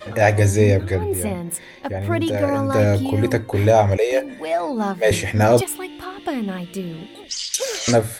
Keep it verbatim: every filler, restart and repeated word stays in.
إعجازية بجد يعني. Nonsense. A يعني pretty أنت girl like أنت you, كليتك كلية عملية. you will love me, ماشي، إحنا أه just like Papa and I do. أنا في